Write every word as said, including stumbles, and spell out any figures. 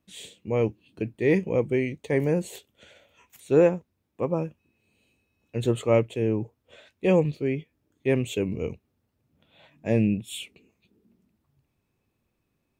well, good day, whatever your time is. So yeah, bye bye. And subscribe to Game on three, Game Simru. And